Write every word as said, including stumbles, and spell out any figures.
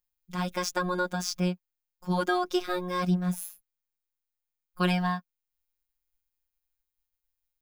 退化したものとして行動規範があります。これは